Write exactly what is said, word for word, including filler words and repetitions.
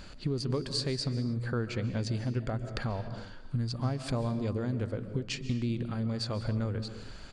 He was about to say something encouraging as he handed back the towel, when his eye fell on the other end of it, which, indeed, I myself had noticed.